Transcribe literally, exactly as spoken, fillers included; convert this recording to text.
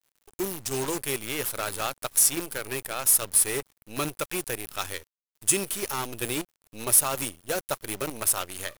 ان جوڑوں کے لیے اخراجات تقسیم کرنے کا سب سے منطقی طریقہ ہے جن کی آمدنی مساوی یا تقریباً مساوی ہے۔